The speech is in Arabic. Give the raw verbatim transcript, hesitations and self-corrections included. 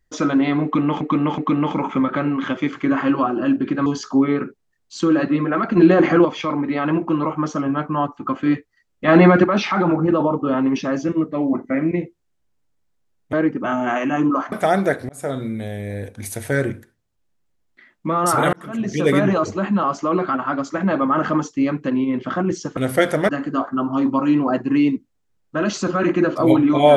مثلا ايه، ممكن نخرج ممكن نخرج ممكن نخرج في مكان خفيف كده حلو على القلب كده، سو سكوير، السوق القديم، الاماكن اللي هي الحلوه في شرم دي يعني. ممكن نروح مثلا هناك نقعد في كافيه، يعني ما تبقاش حاجه مجهده برضو، يعني مش عايزين نطول، فاهمني؟ يعني تبقى لا يوم لوحده. انت عندك مثلا آه، السفاري. ما انا السفاري ممكن هتخلي جميله السفاري، جدا. اصل احنا اصل اقول لك على حاجه، اصل احنا هيبقى معانا خمس ايام تانيين، فخلي السفاري انا فاهم. ده كده واحنا مهيبرين وقادرين. بلاش سفاري كده في اول يوم اه يعني.